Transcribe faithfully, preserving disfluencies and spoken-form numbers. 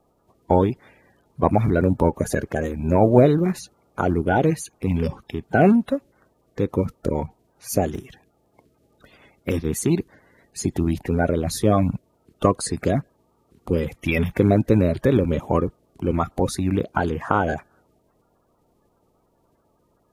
Hoy vamos a hablar un poco acerca de no vuelvas a lugares en los que tanto te costó salir. Es decir, si tuviste una relación tóxica, pues tienes que mantenerte lo mejor, lo más posible alejada